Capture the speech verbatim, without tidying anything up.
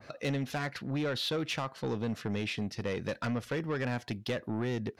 And in fact, we are so chock full of information today that I'm afraid we're going to have to get rid